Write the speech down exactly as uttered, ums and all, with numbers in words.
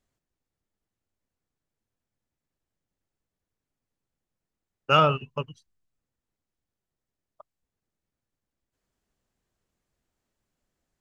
لا خلاص.